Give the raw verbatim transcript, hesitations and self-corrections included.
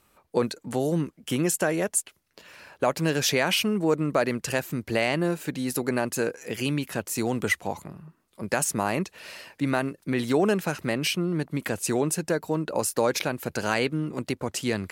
Und worum ging es da jetzt? Laut den Recherchen wurden bei dem Treffen Pläne für die sogenannte Remigration besprochen. Und das meint, wie man millionenfach Menschen mit Migrationshintergrund aus Deutschland vertreiben und deportieren